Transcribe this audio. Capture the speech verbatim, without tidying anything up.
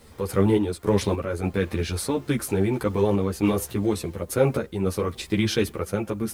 По сравнению с прошлым Ryzen пять три шестьсот икс новинка была на восемнадцать и восемь десятых процента и на сорок четыре и шесть десятых процента быстрее.